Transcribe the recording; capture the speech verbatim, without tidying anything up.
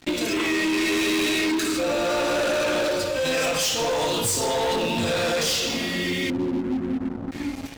Stolz und